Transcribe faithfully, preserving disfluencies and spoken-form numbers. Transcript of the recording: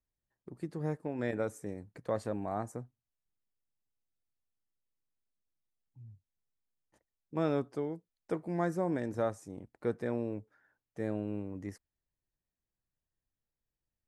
O que tu recomenda assim? O que tu acha massa? Mano, eu tô, tô com mais ou menos assim. Porque eu tenho um, tenho um